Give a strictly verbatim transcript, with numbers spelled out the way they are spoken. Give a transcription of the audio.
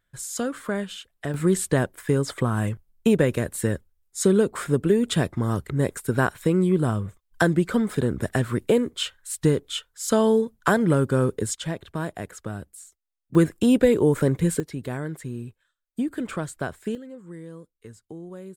So fresh, every step feels fly. eBay gets it. So look for the blue check mark next to that thing you love and be confident that every inch, stitch, sole, and logo is checked by experts. With eBay Authenticity Guarantee, you can trust that feeling of real is always